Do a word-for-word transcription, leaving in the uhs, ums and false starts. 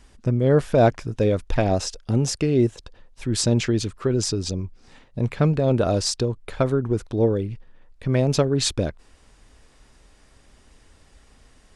The mere fact that they have passed unscathed through centuries of criticism and come down to us still covered with glory commands our respect.